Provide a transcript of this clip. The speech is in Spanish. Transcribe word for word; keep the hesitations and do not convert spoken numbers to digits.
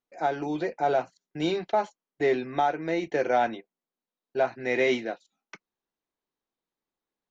alude a las ninfas del mar Mediterráneo, las nereidas.